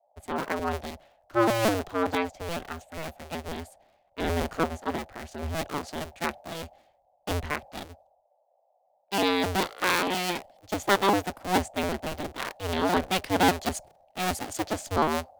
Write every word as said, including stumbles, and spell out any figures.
So I wanted to call you and apologize to you and ask for your forgiveness. And I'm going to call this other person who it also directly impacted. And I just thought that was the coolest thing that they did that, you know, like they could have just, it was such a small